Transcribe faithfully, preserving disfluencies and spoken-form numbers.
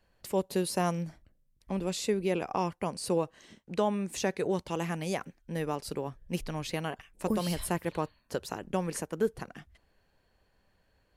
tjugohundra, om det var tjugo eller arton, så de försöker åtala henne igen. Nu alltså då nitton år senare. För att Oj. de är helt säkra på att typ så här, de vill sätta dit henne.